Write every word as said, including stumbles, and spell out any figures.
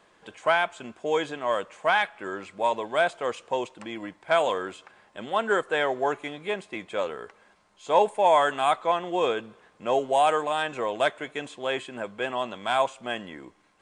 The traps and poison are attractors while the rest are supposed to be repellers, and wonder if they are working against each other. So far, knock on wood, no water lines or electric insulation have been on the mouse menu.